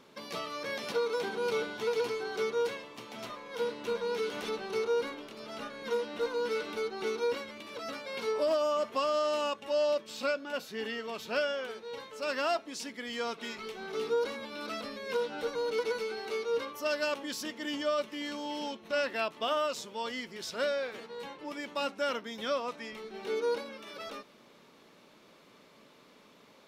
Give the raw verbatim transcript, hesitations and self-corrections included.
Όπα, απόψε με συρρήγωσε, τσαγάπη κρυώτη. Τσαγάπη κρυώτη, ούτε αγαπάς βοήθησε, μου δει πατέρ μηνιώτη.